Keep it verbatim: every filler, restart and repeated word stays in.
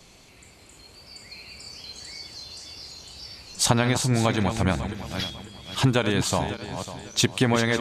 사냥에 성공하지 못하면 한자리에서 집게 모양의